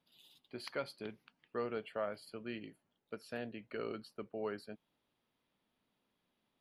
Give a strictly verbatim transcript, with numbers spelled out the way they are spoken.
Disgusted, Rhoda tries to leave, but Sandy goads the boys into